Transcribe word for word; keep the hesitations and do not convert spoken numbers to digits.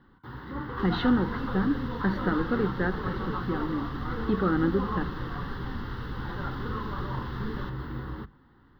Això no obstant, està localitzat espacialment i poden adoptar-se.